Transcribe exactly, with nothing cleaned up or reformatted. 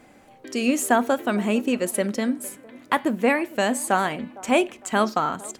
Do you suffer from hay fever symptoms? At the very first sign, take Telfast.